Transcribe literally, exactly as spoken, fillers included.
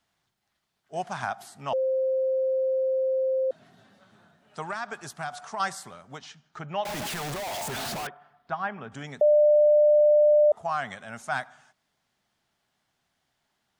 Or perhaps not. The rabbit is perhaps Chrysler, which could not be killed off. It's like Daimler doing it, acquiring it, and in fact,